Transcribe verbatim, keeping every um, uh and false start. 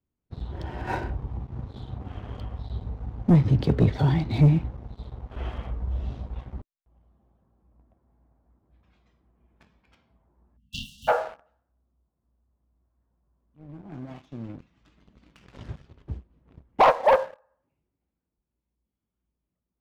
I think you'll be fine, hey? I'm watching you.